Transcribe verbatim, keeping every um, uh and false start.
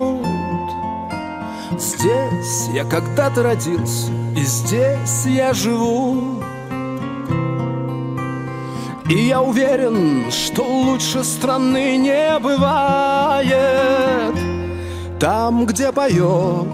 Здесь я когда-то родился, и здесь я живу. И я уверен, что лучше страны не бывает. Там, где поет